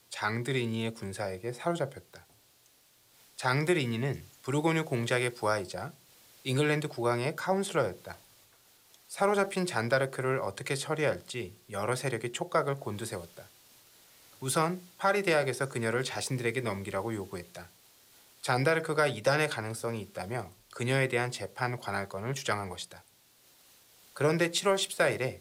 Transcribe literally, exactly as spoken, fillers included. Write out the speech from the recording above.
장드리니의 군사에게 사로잡혔다. 장드리니는 부르고뉴 공작의 부하이자 잉글랜드 국왕의 카운슬러였다. 사로잡힌 잔다르크를 어떻게 처리할지 여러 세력이 촉각을 곤두세웠다. 우선 파리 대학에서 그녀를 자신들에게 넘기라고 요구했다. 잔다르크가 이단의 가능성이 있다며 그녀에 대한 재판 관할권을 주장한 것이다. 그런데 칠월 십사일에